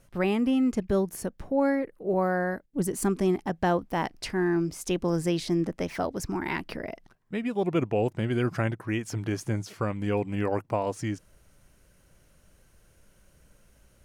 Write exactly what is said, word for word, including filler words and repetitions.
branding to build support, or was it something about that term stabilization that they felt was more accurate? Maybe a little bit of both. Maybe they were trying to create some distance from the old New York policies.